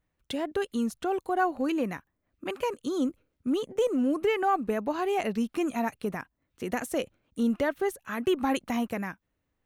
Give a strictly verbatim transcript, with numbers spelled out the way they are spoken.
Track ᱫᱚ install ᱠᱚᱨᱟᱣ ᱦᱩᱭ ᱞᱮᱱᱟ, ᱢᱮᱱᱠᱷᱟᱱ ᱤᱧ ᱢᱤᱫ ᱫᱤᱱ ᱢᱩᱫᱽᱨᱮ ᱱᱚᱶᱟ ᱵᱮᱣᱦᱟᱨ ᱨᱮᱭᱟᱜ ᱨᱤᱠᱟᱹᱧ ᱟᱲᱟᱜ ᱠᱮᱫᱟ ᱪᱮᱫᱟᱜ ᱥᱮ ᱤᱱᱴᱟᱨᱯᱷᱮᱥ ᱟᱹᱰᱤ ᱵᱟᱹᱲᱤᱡ ᱛᱟᱦᱮᱸ ᱠᱟᱱᱟ ᱾